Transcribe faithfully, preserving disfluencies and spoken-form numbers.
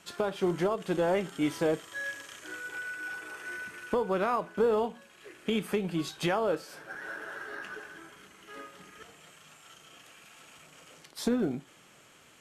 special job today, he said. But without Bill, he'd think he's jealous. Soon,